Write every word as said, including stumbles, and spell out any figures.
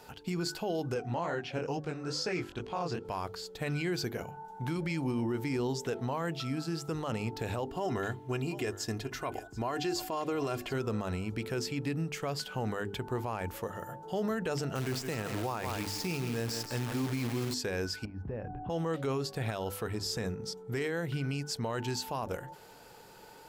He was told that Marge had opened the safe deposit box ten years ago. Gooby-Woo reveals that Marge uses the money to help Homer when he gets into trouble. Marge's father left her the money because he didn't trust Homer to provide for her. Homer doesn't understand why he's seeing this, and Gooby-Woo says he's dead. Homer goes to hell for his sins. There he meets Marge's father.